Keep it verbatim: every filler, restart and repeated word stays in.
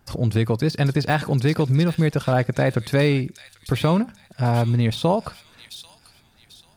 ontwikkeld is. En het is eigenlijk ontwikkeld min of meer tegelijkertijd door twee personen. Uh, meneer Salk